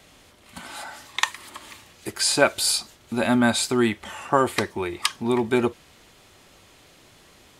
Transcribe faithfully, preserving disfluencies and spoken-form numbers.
accepts the M S three perfectly. A little bit of